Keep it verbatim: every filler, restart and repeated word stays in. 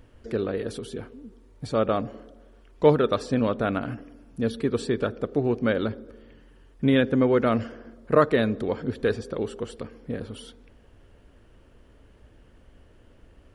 keskellä Jeesus, ja me saadaan kohdata sinua tänään. Jeesus, kiitos siitä, että puhut meille niin, että me voidaan rakentua yhteisestä uskosta, Jeesus.